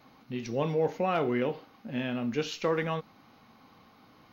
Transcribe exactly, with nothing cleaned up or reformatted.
Needs one more flywheel, and I'm just starting on